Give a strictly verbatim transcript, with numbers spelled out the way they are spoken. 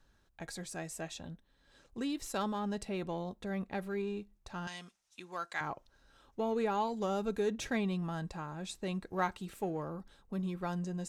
exercise session. Leave some on the table during every time you work out. While we all love a good training montage, think Rocky four when he runs in the